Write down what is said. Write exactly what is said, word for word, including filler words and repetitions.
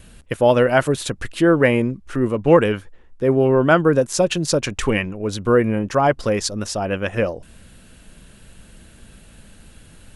If all their efforts to procure rain prove abortive, they will remember that such and such a twin was buried in a dry place on the side of a hill.